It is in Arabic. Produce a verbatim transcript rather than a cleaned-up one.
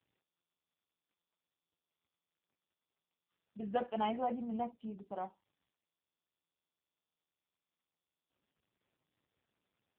بالظبط، انا عايزه اجيب منها كتير بصراحه.